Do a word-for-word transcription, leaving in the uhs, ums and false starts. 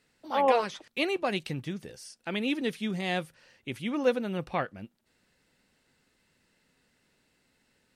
Oh, my oh. gosh. Anybody can do this. I mean, even if you have, if you live in an apartment,